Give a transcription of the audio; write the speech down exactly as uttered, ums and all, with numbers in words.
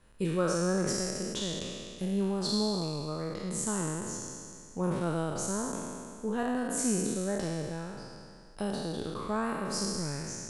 It was very strange, and he was mourning over it in silence, when Father Absinthe, who had not ceased parading about, uttered a cry of surprise.